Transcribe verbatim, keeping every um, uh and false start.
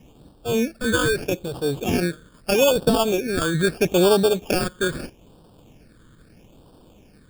and various sicknesses. And I really found that, you know, just with a little bit of practice,